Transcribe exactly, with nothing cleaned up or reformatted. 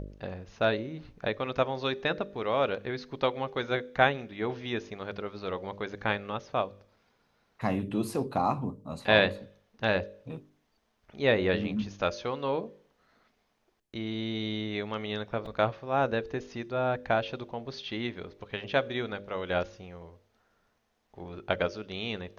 É, saí, aí quando eu tava uns oitenta por hora, eu escuto alguma coisa caindo, e eu vi assim no retrovisor, alguma coisa caindo no asfalto. Caiu do seu carro, É, asfalto? é. Eu- E aí a gente Uhum. estacionou e uma menina que tava no carro falou, ah, deve ter sido a caixa do combustível, porque a gente abriu, né, pra olhar assim o, o- a gasolina e